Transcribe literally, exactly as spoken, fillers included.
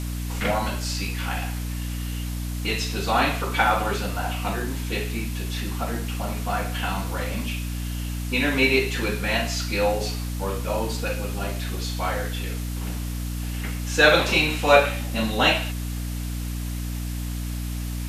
Performance Sea Kayak. It's designed for paddlers in that one hundred fifty to two hundred twenty-five pound range, intermediate to advanced skills, or those that would like to aspire to. seventeen foot in length,